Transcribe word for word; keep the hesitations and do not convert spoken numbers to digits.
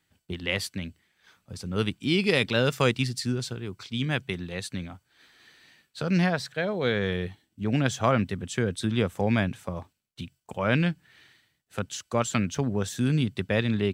belastning. Og hvis der er noget, vi ikke er glade for i disse tider, så er det jo klimabelastninger. Sådan her skrev øh, Jonas Holm, debattør, tidligere formand for De Grønne, for godt sådan to uger siden i et debatindlæg